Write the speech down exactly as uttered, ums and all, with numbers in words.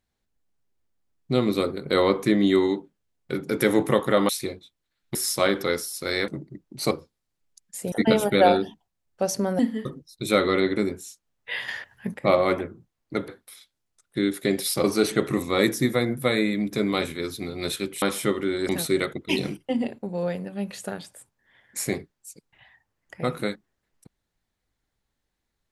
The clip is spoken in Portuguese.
Não, mas olha, é ótimo e eu a- até vou procurar mais sociais. Esse site ou essa app, só Sim, fico à podem mandar. espera. Posso mandar? Já agora agradeço. Ok. Pá, olha, que fiquei interessado, acho que aproveito e vai, vai metendo mais vezes na- nas redes mais sobre como Tá. sair acompanhando. Boa, ainda bem que gostaste. Sim, sim. Ok. Ok.